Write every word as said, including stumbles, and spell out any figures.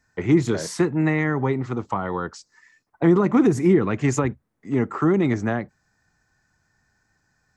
He's just okay. sitting there waiting for the fireworks. I mean, like with his ear, like he's like, you know, crooning his neck.